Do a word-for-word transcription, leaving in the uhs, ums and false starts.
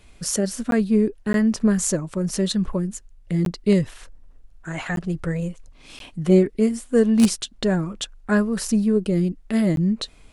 will satisfy you and myself on certain points, and if," I hardly breathed, "there is the least doubt, I will see you again, and